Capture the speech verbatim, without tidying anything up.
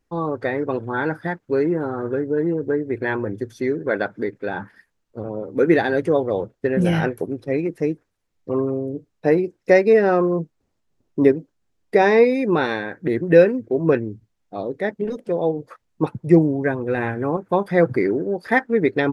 Ờ, cái văn hóa nó khác với ờ, với với với Việt Nam mình chút xíu, và đặc biệt là ờ, bởi vì là anh ở châu Âu rồi cho nên là Dạ. anh cũng thấy thấy ừm, thấy cái cái um, những cái mà điểm đến của mình ở các nước châu Âu, mặc dù rằng là nó có theo kiểu khác với Việt Nam